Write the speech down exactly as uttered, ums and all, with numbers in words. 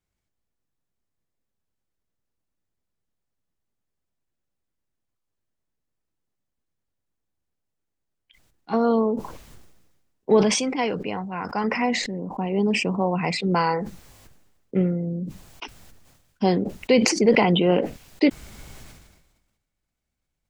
呃，我的心态有变化。刚开始怀孕的时候，我还是蛮，嗯，很对自己的感觉，对